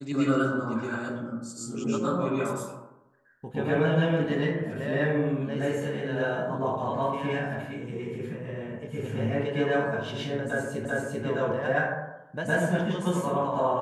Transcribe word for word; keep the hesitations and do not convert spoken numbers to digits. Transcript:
دي ولا دي مش طبيعي اصلا. وكمان دايما الافلام ليس الا لقطات فيها افيهات كده وحشاشات بس بس كده وبتاع، بس مفيش قصه بقى